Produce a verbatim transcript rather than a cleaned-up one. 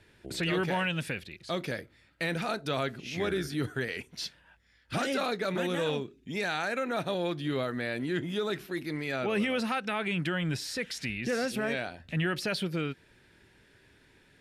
So you okay. were born in the fifties. Okay. And Hot Dog, sure. what is your age? Hot right, Dog, I'm right a little... Now. Yeah, I don't know how old you are, man. You, you're like freaking me out. Well, he was hot dogging during the sixties. Yeah, that's right. Yeah. And you're obsessed with the...